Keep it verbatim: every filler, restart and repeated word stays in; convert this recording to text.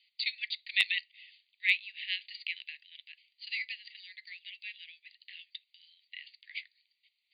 too much commitment, right? You have to scale it back a little bit so that your business can learn to grow little by little without all this pressure.